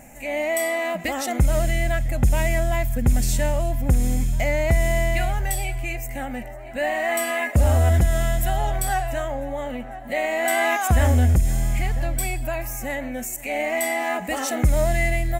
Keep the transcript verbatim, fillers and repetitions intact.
Yeah, bitch, I'm loaded. I could buy your life with my showroom. Hey, your man, he keeps coming back. Told him I don't want it next. Down to hit the reverse and the scare. Bitch, I'm loaded. Ain't no